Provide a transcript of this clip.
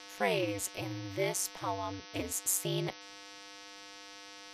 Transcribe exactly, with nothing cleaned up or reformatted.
phrase in this poem is seen